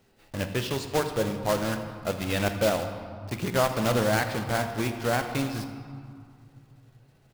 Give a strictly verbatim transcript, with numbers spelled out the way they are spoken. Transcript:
an official sports betting partner of the N F L. To kick off another action-packed week, DraftKings is